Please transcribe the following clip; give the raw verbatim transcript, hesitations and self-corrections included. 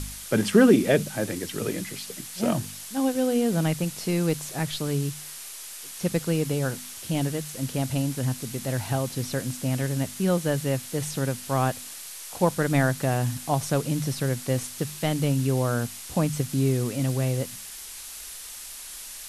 but it's really, it, I think it's really interesting. So yeah. No, it really is. And I think, too, it's actually typically they are candidates and campaigns that have to be that are held to a certain standard. And it feels as if this sort of brought corporate America also into sort of this defending your points of view in a way that